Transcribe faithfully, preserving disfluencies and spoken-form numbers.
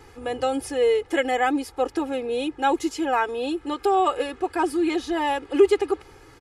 będący trenerami sportowymi, nauczycielami, no to pokazuje, że ludzie tego